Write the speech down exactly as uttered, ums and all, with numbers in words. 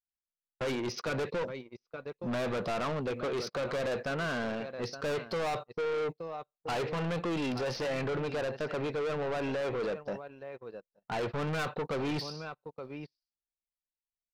भाई इसका देखो भाई इसका देखो मैं बता रहा हूँ, देखो इसका क्या रहता है ना, इसका एक तो आपको तो आप आईफोन में कोई जैसे एंड्रॉइड में क्या रहता है, कभी कभी मोबाइल लैग हो जाता है, मोबाइल लैग हो जाता है। आईफोन में आपको कभी में आपको कभी